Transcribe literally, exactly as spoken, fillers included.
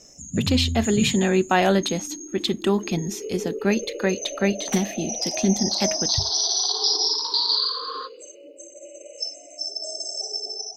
British evolutionary biologist Richard Dawkins is a great-great-great-nephew to Clinton Edward.